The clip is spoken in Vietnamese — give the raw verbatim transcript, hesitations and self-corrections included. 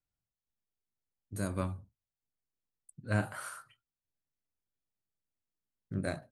Dạ vâng. Dạ. Dạ.